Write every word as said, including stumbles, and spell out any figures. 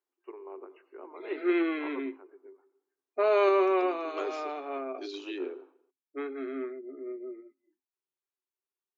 durumlardan çıkıyor ama neyse. Hmm. Anladım sen dediğimi. Aa. Üzücü ya.